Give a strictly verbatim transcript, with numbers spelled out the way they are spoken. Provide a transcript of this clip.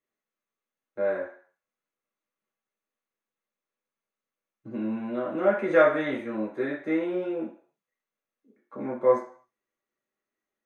É. Hum, não não é que já vem junto, ele tem como eu posso